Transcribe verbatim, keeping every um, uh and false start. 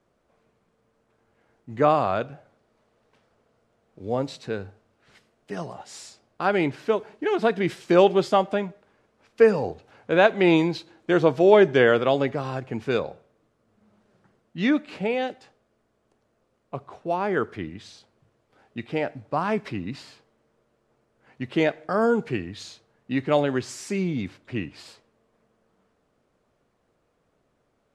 God wants to fill us. I mean, fill. You know what it's like to be filled with something? Filled. And that means there's a void there that only God can fill. You can't acquire peace. You can't buy peace. You can't earn peace. You can only receive peace.